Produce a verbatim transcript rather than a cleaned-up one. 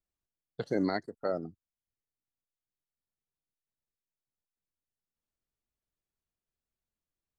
اتفق معاك فعلا.